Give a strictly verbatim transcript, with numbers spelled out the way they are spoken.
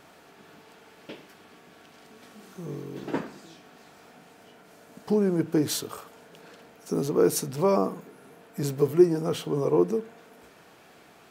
Пурим и Пейсах. Это называется два избавления нашего народа